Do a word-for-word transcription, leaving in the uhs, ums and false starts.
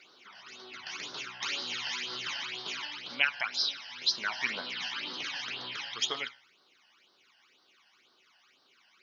Νάτας στην Αθήνα. Προς τον